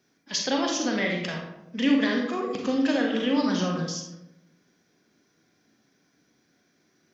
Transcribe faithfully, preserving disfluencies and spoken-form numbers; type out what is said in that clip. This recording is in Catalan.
Es troba a Sud-amèrica: riu Branco i conca del riu Amazones.